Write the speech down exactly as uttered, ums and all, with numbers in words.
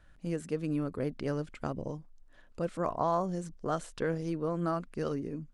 He is giving you a great deal of trouble, but for all his bluster he will not kill you.